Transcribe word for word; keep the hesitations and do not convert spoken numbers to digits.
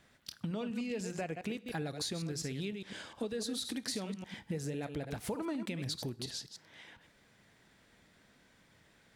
No olvides dar clic a la opción de seguir o de suscripción desde la plataforma en que me escuches.